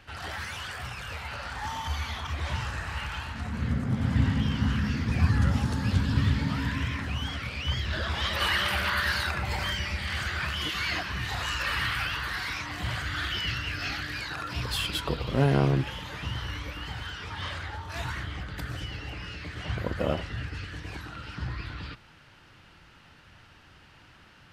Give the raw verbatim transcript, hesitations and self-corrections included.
Let's just go around. Oh god.